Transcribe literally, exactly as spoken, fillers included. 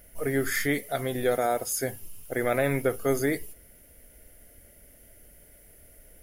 riuscì a migliorarsi, rimanendo così